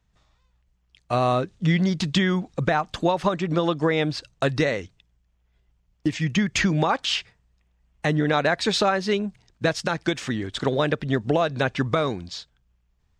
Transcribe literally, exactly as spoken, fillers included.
Uh, you need to do about twelve hundred milligrams a day. If you do too much and you're not exercising, that's not good for you. It's going to wind up in your blood, not your bones.